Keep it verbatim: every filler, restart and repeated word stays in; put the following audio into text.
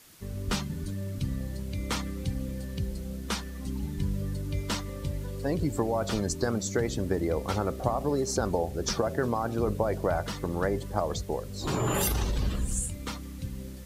Thank you for watching this demonstration video on how to properly assemble the Trekker modular bike rack from Rage Powersports.